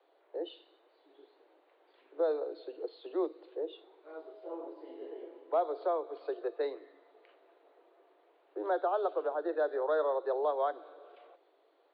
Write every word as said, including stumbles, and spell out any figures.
ايش؟ السجود ايش؟ باب السهو في السجدتين فيما يتعلق بحديث أبي هريرة رضي الله عنه